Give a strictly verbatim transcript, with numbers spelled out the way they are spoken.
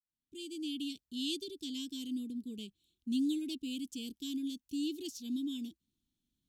പ്രീതി നേടിയ ഏതൊരു കലാകാരനോടും കൂടെ നിങ്ങളുടെ പേര് ചേർക്കാനുള്ള തീവ്ര ശ്രമമാണ്.